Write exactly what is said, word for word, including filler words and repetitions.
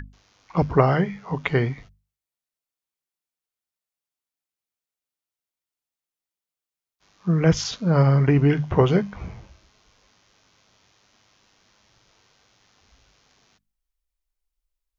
Apply. Okay. Let's uh, rebuild project.